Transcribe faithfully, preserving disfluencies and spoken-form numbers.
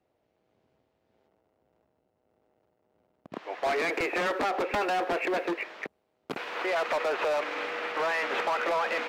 One Yankee Zero Papa Sundown, pass your message. Yeah, Papa's um, range, Michael Light in